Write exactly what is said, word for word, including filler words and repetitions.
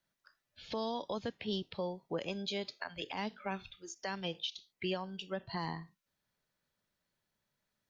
Four other people were injured and the aircraft was damaged beyond repair.